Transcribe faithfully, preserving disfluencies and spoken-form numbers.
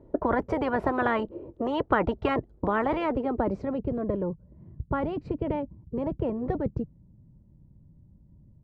കുറച്ച് ദിവസങ്ങളായി നീ പഠിക്കാൻ വളരെയധികം പരിശ്രമിക്കുന്നുണ്ടല്ലോ. പരീക്ഷയ്ക്കിടെ നിനക്ക് എന്തു പറ്റി?